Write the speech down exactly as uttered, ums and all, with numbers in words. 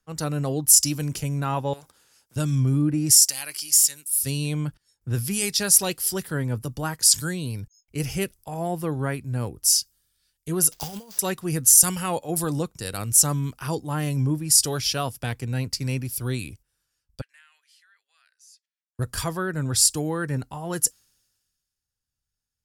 on an old Stephen King novel, the moody, staticky synth theme, the V H S-like flickering of the black screen. It hit all the right notes. It was almost like we had somehow overlooked it on some outlying movie store shelf back in nineteen eighty-three. But now here it was, recovered and restored in all its